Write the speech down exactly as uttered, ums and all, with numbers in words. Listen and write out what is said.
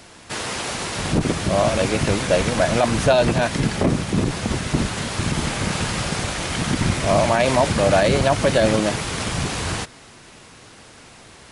Đó, đây cái thử đây các bạn Lâm Sơn ha. Đó, máy móc đồ đẩy nhóc hết trơn luôn nè.